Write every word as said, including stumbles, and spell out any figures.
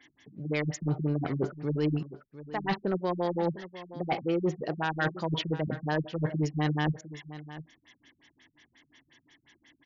wear something that looks really fashionable, that is about our culture, that does represent us.